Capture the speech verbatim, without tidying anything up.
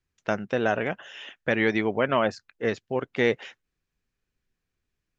bastante larga, pero yo digo, bueno, es, es porque